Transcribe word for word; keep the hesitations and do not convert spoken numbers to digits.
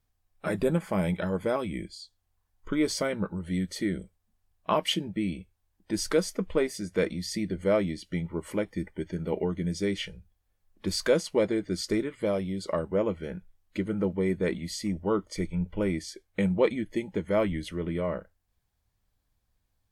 Identifying our values. Pre-assignment review two. Option B. Discuss the places that you see the values being reflected within the organization. Discuss whether the stated values are relevant given the way that you see work taking place and what you think the values really are.